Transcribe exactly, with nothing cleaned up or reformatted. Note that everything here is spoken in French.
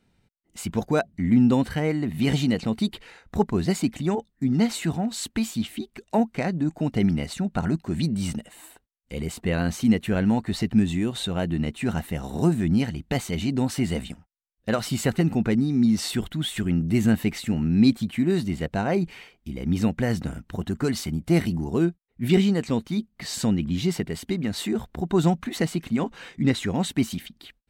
C'est pourquoi l'une d'entre elles, Virgin Atlantic, propose à ses clients une assurance spécifique en cas de contamination par le covid dix-neuf. Elle espère ainsi naturellement que cette mesure sera de nature à faire revenir les passagers dans ses avions. Alors si certaines compagnies misent surtout sur une désinfection méticuleuse des appareils et la mise en place d'un protocole sanitaire rigoureux, Virgin Atlantic, sans négliger cet aspect bien sûr, propose en plus à ses clients une assurance spécifique.